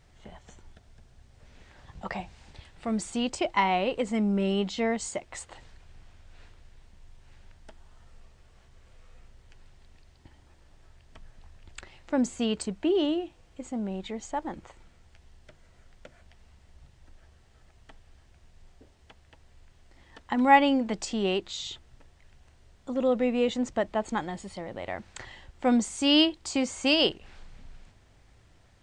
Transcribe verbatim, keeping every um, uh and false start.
fifth. Okay, from C to A is a major sixth. From C to B is a major seventh. I'm writing the T H little abbreviations, but that's not necessary later. From C to C